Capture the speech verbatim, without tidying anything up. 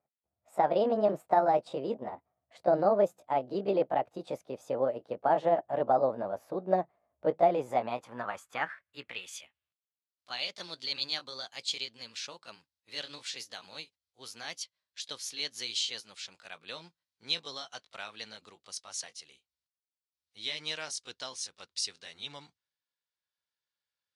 Со временем стало очевидно, что новость о гибели практически всего экипажа рыболовного судна пытались замять в новостях и прессе. Поэтому для меня было очередным шоком, вернувшись домой, узнать, что вслед за исчезнувшим кораблем не была отправлена группа спасателей. Я не раз пытался под псевдонимом